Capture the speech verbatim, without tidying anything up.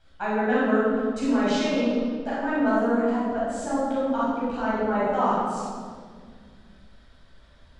I remembered, to my shame, that my mother had but seldom occupied my thoughts.